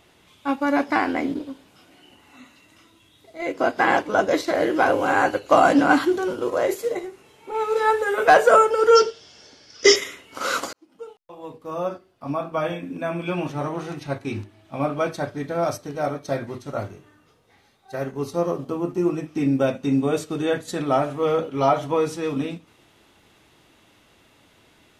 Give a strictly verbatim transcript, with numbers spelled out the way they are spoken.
aparata nanyo e kota laga shari bawa ko no andon luaise bawa andon ka so অনুরোধ ওকর আমার ভাই নাম হলো মোশাররফ হোসেন শাকিল আমার ভাই চাকরিটা আজ থেকে আরো চার বছর আগে চার বছর অদ্যবধি উনি তিনবার তিন বয়স করে আসছেন লাস্ট লাস্ট বয়সে উনি